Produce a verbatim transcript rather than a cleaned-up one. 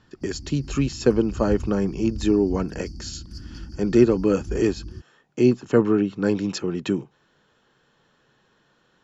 is T three seven five nine eight zero one X and date of birth is eighth February nineteen seventy-two.